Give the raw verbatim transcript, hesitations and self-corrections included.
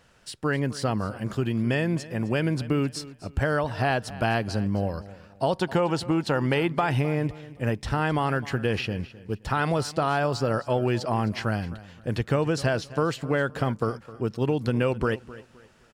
spring and summer, including men's and women's boots, apparel, hats, bags, and more. Alta Covas boots are made by hand in a time-honored tradition with timeless styles that are always on trend. And Tecovas has first wear comfort with little to no break.